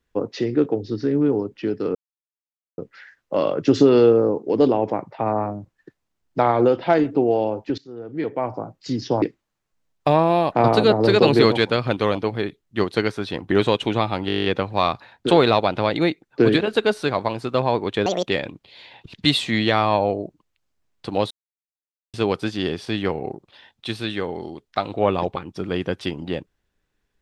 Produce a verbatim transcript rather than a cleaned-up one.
我前一个公司是因为我觉得，呃，就是我的老板他拿了太多，就是没有办法计算。哦，啊，这个这个东西，我觉得很多人都会有这个事情。比如说初创行业的话，作为老板的话，因为我觉得这个思考方式的话，我觉得有一点必须要怎么说？其实我自己也是有，就是有当过老板之类的经验。